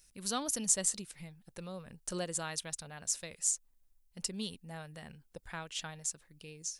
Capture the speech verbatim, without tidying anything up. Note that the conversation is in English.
It was almost a necessity for him, at the moment, to let his eyes rest on Anna's face, and to meet, now and then, the proud shyness of her gaze.